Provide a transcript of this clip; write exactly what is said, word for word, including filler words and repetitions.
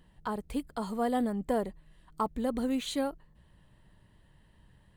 आर्थिक अहवालानंतर आपलं भविष्य